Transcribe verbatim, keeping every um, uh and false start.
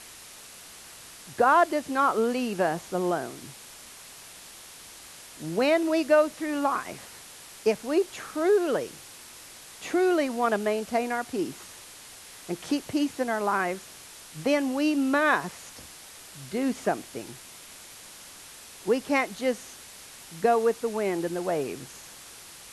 God does not leave us alone. When we go through life, if we truly, truly want to maintain our peace and keep peace in our lives, then we must do something. We can't just go with the wind and the waves.